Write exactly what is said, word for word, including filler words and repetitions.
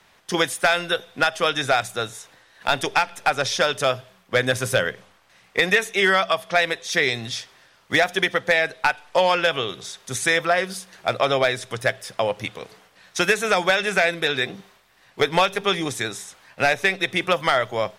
to withstand natural disasters, and to act as a shelter when necessary. In this era of climate change, we have to be prepared at all levels to save lives and otherwise protect our people. So this is a well-designed building with multiple uses, and I think the people of Marikwa